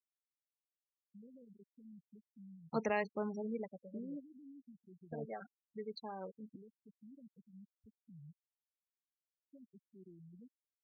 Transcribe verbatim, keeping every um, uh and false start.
Otra vez podemos elegir la categoría. Pero ya, desechado.